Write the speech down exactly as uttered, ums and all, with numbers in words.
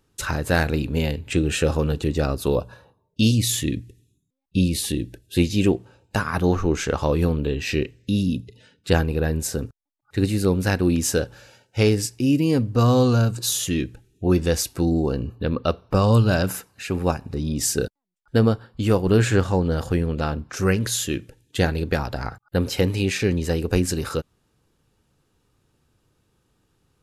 还在里面，这个时候呢就叫做 eSoup eSoup， 所以记住大多数时候用的是 eat 这样的一个单词。这个句子我们再读一次， He's eating a bowl of soup with a spoon。 那么 a bowl of 是碗的意思，那么有的时候呢会用到 drink soup 这样的一个表达，那么前提是你在一个杯子里喝。